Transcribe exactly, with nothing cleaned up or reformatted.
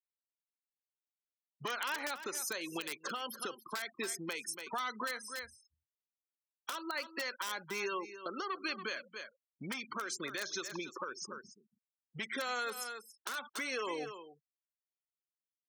But I have to say, when it comes to practice makes progress, I like that idea a little bit better. Me personally, that's just me personally. Because I feel